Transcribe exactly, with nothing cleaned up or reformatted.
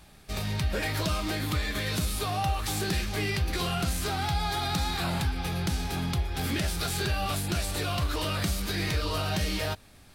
Рекламных вывесок слепит глаза. Вместо слез на стеклах стылая